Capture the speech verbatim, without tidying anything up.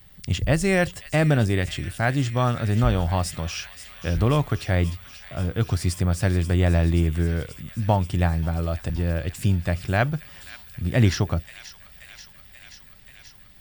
És ezért ebben az érettségi fázisban az egy nagyon hasznos dolog, hogyha egy ökoszisztéma szerződésben jelenlévő banki lányvállalat, egy, egy fintech lab, elég sokat